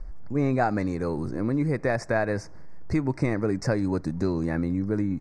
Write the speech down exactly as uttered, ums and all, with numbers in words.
We ain't got many of those. And when you hit that status, people can't really tell you what to do. I mean, you really